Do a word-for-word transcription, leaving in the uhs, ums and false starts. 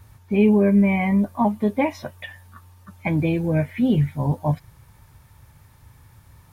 They were men of the desert, and they were fearful of